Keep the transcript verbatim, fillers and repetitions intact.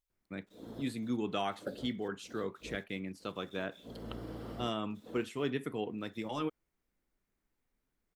like using Google Docs for keyboard stroke checking and stuff like that. Um, but it's really difficult, and like the only way